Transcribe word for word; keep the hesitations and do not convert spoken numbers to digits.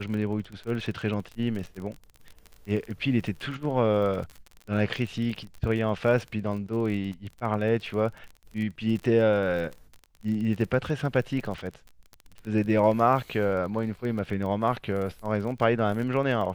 je me débrouille tout seul, c'est très gentil, mais c'est bon. Et, et puis il était toujours euh, dans la critique, il te souriait en face, puis dans le dos, il, il parlait, tu vois. Puis, puis il était, euh, il, il était pas très sympathique en fait. Il faisait des remarques. Euh, moi, une fois, il m'a fait une remarque euh, sans raison, pareil dans la même journée, hein. Alors